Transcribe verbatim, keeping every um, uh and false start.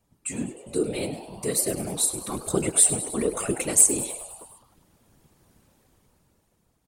du domaine de seulement sont en production pour le cru classé.